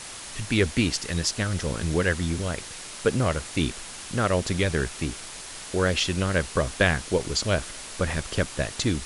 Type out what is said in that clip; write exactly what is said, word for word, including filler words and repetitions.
To be a beast and a scoundrel and whatever you like, but not a thief, not altogether a thief, or I should not have brought back what was left, but have kept that too.